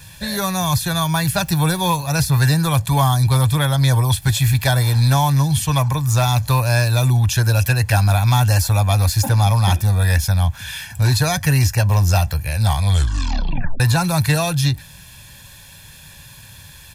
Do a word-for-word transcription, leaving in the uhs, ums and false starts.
Sì o no, sì o no, ma infatti volevo, adesso vedendo la tua inquadratura e la mia, volevo specificare che no, non sono abbronzato, è la luce della telecamera, ma adesso la vado a sistemare un attimo perché sennò lo diceva Chris che è abbronzato, che no, non è. Leggendo anche oggi